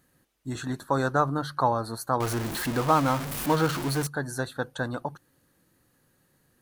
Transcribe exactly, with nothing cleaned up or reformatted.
Jeśli twoja dawna szkoła została zlikwidowana, możesz uzyskać zaświadczenie o